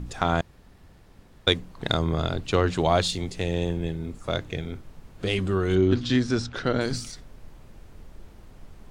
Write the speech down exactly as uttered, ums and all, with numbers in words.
time. Like um, uh, George Washington and fucking Babe Ruth. Jesus Christ.